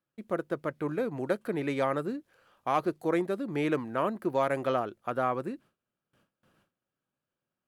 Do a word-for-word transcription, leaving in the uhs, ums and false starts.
படுத்தப்பட்டுள்ள முடக்க நிலையானது ஆக குறைந்தது மேலும் நான்கு வாரங்களால் அதாவது